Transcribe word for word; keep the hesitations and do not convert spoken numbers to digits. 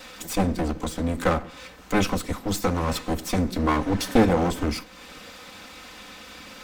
koeficijente zaposlenika predškolskih ustanova s koeficijentima učitelja u osnovnoj školi.